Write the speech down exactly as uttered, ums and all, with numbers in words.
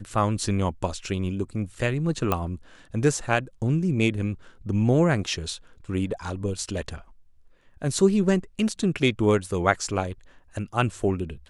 found Signor Pastrini looking very much alarmed, and this had only made him the more anxious to read Albert's letter. And so he went instantly towards the wax light and unfolded it.